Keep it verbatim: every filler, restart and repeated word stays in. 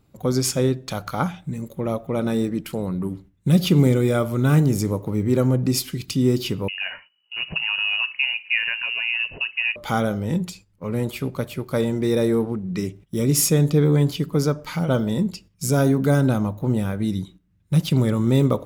nkozesayo ettaka n'enkulaakulana y'ebitundu. Nakimwero y'avunaanyizibwa ku bibira mu disitulikiti y'e Kibo Paalamenti olw'enkyukakyuka y'embeera y'obudde. Yali ssentebe w'enkiiko za Paalamenti za Uganda amakumi abiri. Nakimwero mmemba